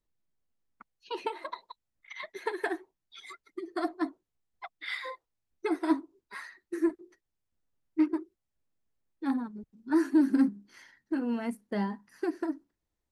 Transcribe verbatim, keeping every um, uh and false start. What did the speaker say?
हाँ। मस्त था।